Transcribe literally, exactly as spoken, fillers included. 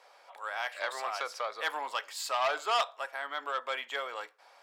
Or actual Everyone size. said size up. Everyone was like, size up. Like, I remember our buddy Joey, like,